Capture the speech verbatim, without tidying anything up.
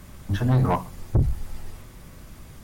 Montenegro